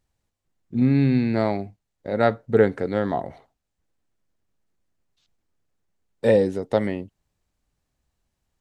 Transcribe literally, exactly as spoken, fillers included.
Hum, não. Era branca, normal. É, exatamente.